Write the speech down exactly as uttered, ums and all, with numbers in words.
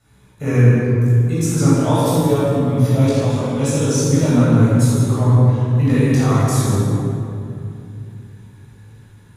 ähm, insgesamt aufzuwerten und vielleicht auch ein besseres Miteinander hinzubekommen in der Interaktion.